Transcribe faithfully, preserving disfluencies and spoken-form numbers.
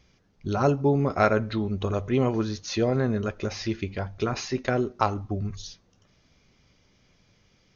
L'album ha raggiunto la prima posizione nella classifica Classical Albums.